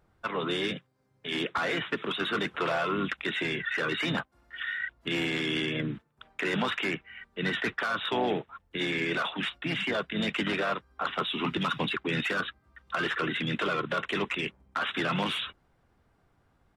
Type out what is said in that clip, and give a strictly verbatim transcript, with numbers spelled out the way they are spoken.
rodee eh, a este proceso electoral que se, se avecina. Eh, creemos que en este caso eh, la justicia tiene que llegar hasta sus últimas consecuencias al esclarecimiento de la verdad, que es lo que aspiramos